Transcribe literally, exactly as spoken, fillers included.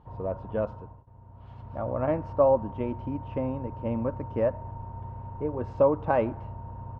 So that's adjusted. Now when I installed the J T chain that came with the kit, it was so tight